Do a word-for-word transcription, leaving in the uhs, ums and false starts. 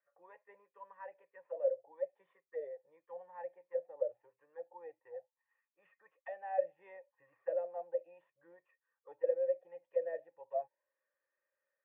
Kuvvet ve Newton'un hareket yasaları, kuvvet çeşitleri, Newton'un hareket yasaları, sürtünme kuvveti, iş güç enerji, fiziksel anlamda iş güç, öteleme ve kinetik enerji, potansiyel